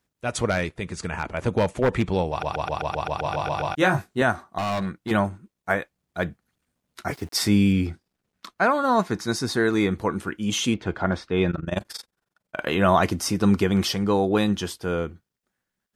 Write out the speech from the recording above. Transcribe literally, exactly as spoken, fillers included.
That's what I think is going to happen. I think we'll have four people alive. Yeah, yeah. Um, you know, I, I, I could see. I don't know if it's necessarily important for Ishii to kind of stay in the mix. Uh, you know, I could see them giving Shingo a win just to